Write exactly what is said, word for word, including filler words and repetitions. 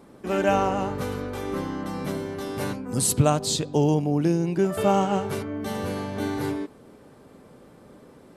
Nu-ți place omul lângă fac.